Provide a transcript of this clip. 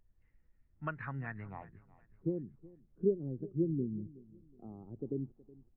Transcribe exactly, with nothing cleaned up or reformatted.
มันทำงานยังไงเช่นเครื่องอะไรสักเครื่องหนึ่งอาจจะเป็น